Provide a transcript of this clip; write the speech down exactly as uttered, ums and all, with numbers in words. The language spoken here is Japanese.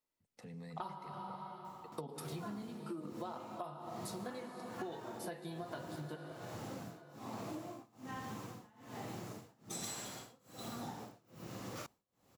鶏胸肉っていうのは。えっと、鶏胸肉は、あ、そんなにこう最近また筋トレ